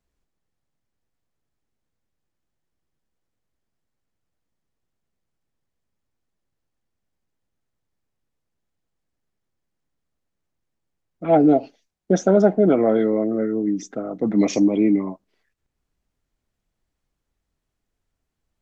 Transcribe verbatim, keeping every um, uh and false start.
Ah, no, questa cosa qui non l'avevo non l'avevo vista. Vabbè, ma San Marino.